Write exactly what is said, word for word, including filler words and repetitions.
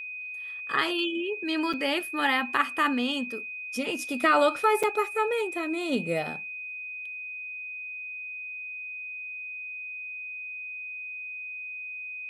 Aí me mudei, fui morar em apartamento. Gente, que calor que fazia apartamento, amiga.